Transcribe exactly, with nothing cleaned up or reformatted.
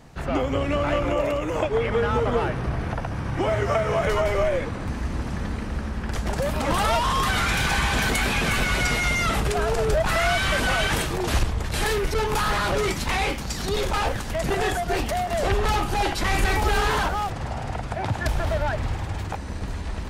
No, no, no, no, no, no, no. Im Nahbereich. Wait, wait, wait, wait, wait. 진짜 말하고 이 개 씨발. This is the